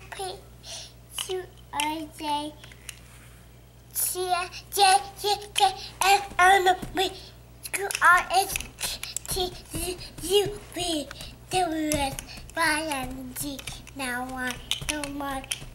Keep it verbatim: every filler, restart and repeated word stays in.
P Q R J C J K K L M N Q R S T U V W X Y and Z. Now I know my